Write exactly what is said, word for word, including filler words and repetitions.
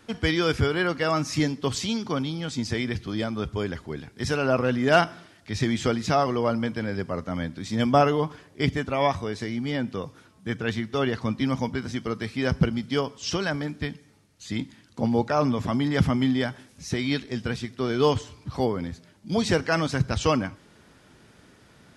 el periodo de febrero quedaban ciento cinco niños sin seguir estudiando después de la escuela. Esa era la realidad que se visualizaba globalmente en el departamento. Y sin embargo, este trabajo de seguimiento de trayectorias continuas, completas y protegidas permitió solamente, ¿sí?, convocando familia a familia, seguir el trayecto de dos jóvenes muy cercanos a esta zona.